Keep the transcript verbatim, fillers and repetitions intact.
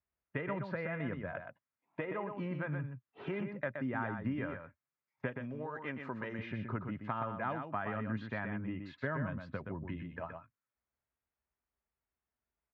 They don't say any of that. They don't even hint at the idea that more information could be found out by understanding the experiments that were being done.